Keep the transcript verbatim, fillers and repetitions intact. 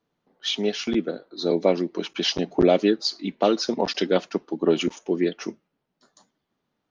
Śmieszliwe! Zauważył pośpiesznie kulawiec i palcem ostrzegawczo pogroził w powietrzu.